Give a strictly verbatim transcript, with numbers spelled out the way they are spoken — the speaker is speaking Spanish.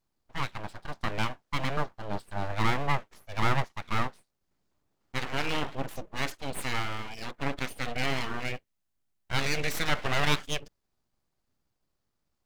porque nosotros también tenemos nuestros grandes, grandes pecados. Hermano, por supuesto, o sea, yo creo que hasta el día de hoy, alguien dice la palabra hit